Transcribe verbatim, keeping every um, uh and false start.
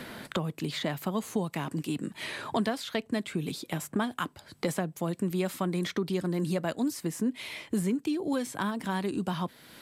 deutlich schärfere Vorgaben geben. Und das schreckt natürlich erstmal ab. Deshalb wollten wir von den Studierenden hier bei uns wissen, sind die U S A gerade überhaupt